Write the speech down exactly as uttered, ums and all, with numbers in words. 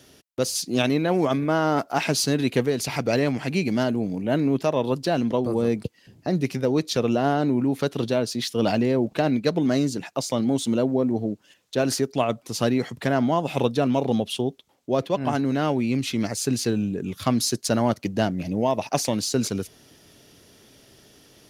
بس يعني نوعا ما احس هنري كافيل سحب عليهم، وحقيقه ما الومه لانه ترى الرجال مروق. عندك ذا ويتشر الان ولو فتره جالس يشتغل عليه، وكان قبل ما ينزل اصلا الموسم الاول وهو جالس يطلع بتصاريح وبكلام واضح الرجال مره مبسوط، واتوقع م. انه ناوي يمشي مع السلسله الخمس ست سنوات قدام. يعني واضح اصلا السلسله